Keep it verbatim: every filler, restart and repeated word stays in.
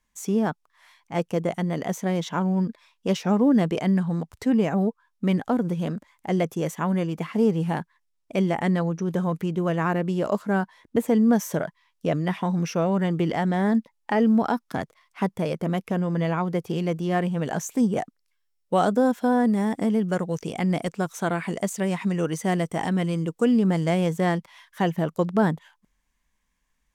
السياق أكد أن الأسرى يشعرون, يشعرون بأنهم اقتلعوا من أرضهم التي يسعون لتحريرها، إلا أن وجودهم في دول عربية أخرى مثل مصر يمنحهم شعورا بالأمان المؤقت حتى يتمكنوا من العودة إلى ديارهم الأصلية. وأضاف نائل البرغوثي أن إطلاق سراح الأسرى يحمل رسالة أمل لكل من لا يزال خلف القضبان،